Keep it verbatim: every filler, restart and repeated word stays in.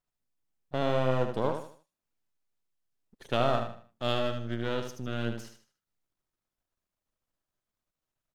Äh, doch, klar. Ähm, wie wär's mit